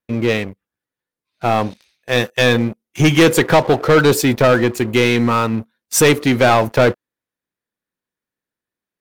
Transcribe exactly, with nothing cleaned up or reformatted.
game. Um, and, and he gets a couple courtesy targets a game on safety valve type